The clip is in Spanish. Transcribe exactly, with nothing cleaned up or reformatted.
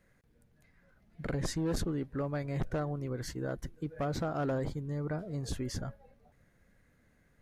Recibe su diploma en esta universidad y pasa a la de Ginebra, en Suiza.